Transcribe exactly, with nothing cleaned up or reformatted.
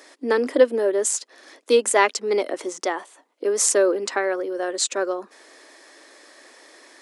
None could have noticed the exact minute of his death. It was so entirely without a struggle.